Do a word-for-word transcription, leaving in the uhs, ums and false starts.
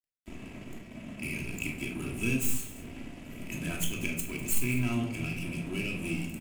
And I can get rid of this, and that's what that's going to say now, and I can get rid of the